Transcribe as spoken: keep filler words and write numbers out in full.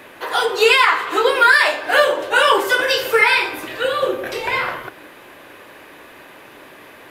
Oh yeah! Who am I? Ooh! Ooh! Somebody's friends! Ooh! Yeah!